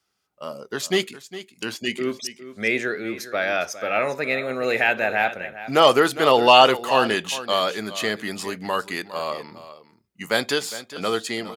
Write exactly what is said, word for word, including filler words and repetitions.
Uh, they're sneaky. They're sneaky. They're sneaky. Oops, sneaky. Oops. Major oops Major by us, by but I don't think anyone really had that happening. No, there's been no, a there's lot been of a carnage, lot of carnage uh, in the Champions uh, League market. Um, Juventus, Juventus, another team,